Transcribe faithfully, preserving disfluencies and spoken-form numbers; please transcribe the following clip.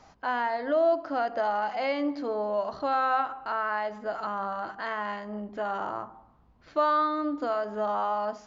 I looked into her eyes and found the